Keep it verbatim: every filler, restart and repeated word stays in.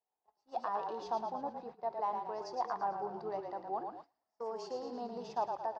আর এই সম্পূর্ণ ট্রিপটা প্ল্যান করেছে আমার বন্ধুর একটা বোন। তো সেই মেনলি সবটা